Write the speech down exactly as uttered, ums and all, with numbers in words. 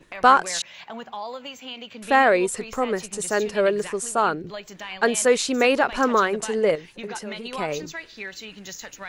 But fairies had promised to send her a little son, and so she made up her mind to live until he came.